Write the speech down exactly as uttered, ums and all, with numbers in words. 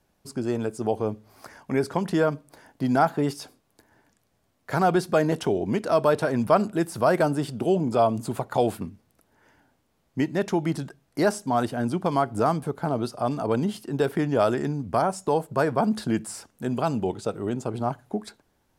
gesehen letzte Woche. Und jetzt kommt hier die Nachricht, Cannabis bei Netto. Mitarbeiter in Wandlitz weigern sich, Drogensamen zu verkaufen. Mit Netto bietet erstmalig ein Supermarkt Samen für Cannabis an, aber nicht in der Filiale in Barsdorf bei Wandlitz. In Brandenburg ist das übrigens, habe ich nachgeguckt.